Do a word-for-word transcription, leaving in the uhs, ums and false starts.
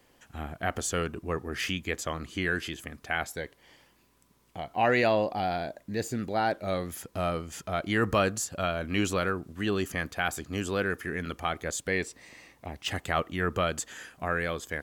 uh, episode where, where she gets on here. She's fantastic. Uh, Ariel uh, Nissenblatt of of uh, Earbuds uh, newsletter, really fantastic newsletter. If you're in the podcast space, uh, check out Earbuds. Ariel is fantastic.